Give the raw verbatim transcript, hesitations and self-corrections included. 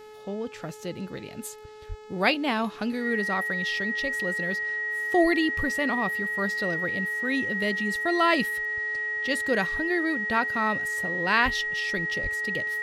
whole trusted ingredients. Right now, Hungry Root is offering Shrink Chicks listeners forty percent off your first delivery and free veggies for life. Just go to hungryroot.com slash shrinkchicks to get